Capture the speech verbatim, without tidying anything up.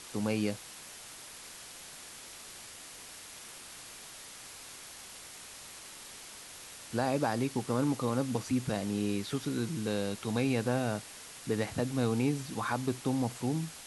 تومية. لا عيب عليك، وكمان مكونات بسيطة يعني. صوص التومية ده بتحتاج مايونيز وحبة توم مفروم